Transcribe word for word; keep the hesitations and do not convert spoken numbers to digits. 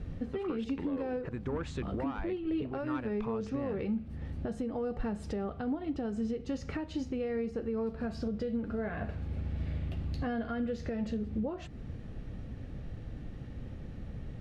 The thing the is, you can go the Dorset completely wide, over your drawing then. That's in oil pastel, and what it does is it just catches the areas that the oil pastel didn't grab. And I'm just going to wash